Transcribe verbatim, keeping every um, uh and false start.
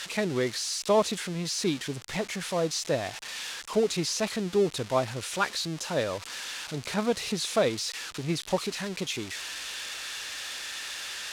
Kenwigs started from his seat with a petrified stare, caught his second daughter by her flaxen tail, and covered his face with his pocket handkerchief.